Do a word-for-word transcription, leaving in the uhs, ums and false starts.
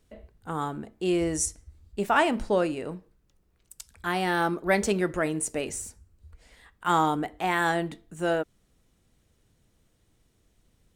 um, is if I employ you, I am renting your brain space. Um, and the